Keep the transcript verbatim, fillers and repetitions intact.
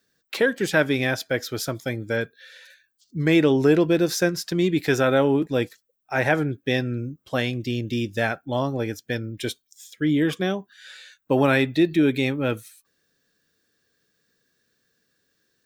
characters having aspects was something that made a little bit of sense to me, because I know, like, I haven't been playing D and D that long. Like, it's been just three years now. But when I did do a game of